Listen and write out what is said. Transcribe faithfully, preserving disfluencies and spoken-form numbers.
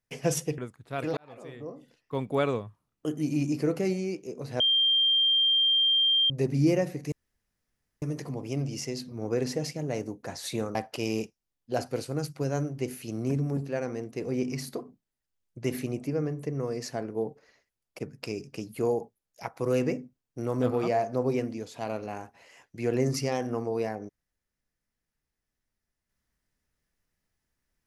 Quiero hacer, escuchar, claro, claro, sí. ¿no? Concuerdo. Y, y creo que ahí, eh, o sea, debiera efectivamente, como bien dices, moverse hacia la educación, para que las personas puedan definir muy claramente, oye, esto definitivamente no es algo que, que, que yo apruebe, no me voy Ajá. a, no voy a endiosar a la violencia, no me voy a